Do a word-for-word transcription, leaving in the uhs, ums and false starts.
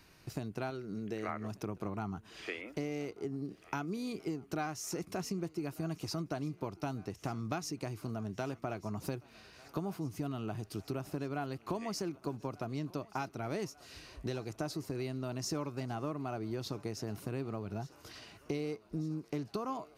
central de claro. nuestro programa. Sí. Eh, a mí, eh, tras estas investigaciones que son tan importantes, tan básicas y fundamentales para conocer cómo funcionan las estructuras cerebrales, cómo es el comportamiento a través de lo que está sucediendo en ese ordenador maravilloso que es el cerebro, ¿verdad? Eh, el toro